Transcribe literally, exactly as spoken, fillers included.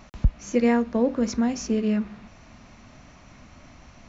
сериал паук восьмая серия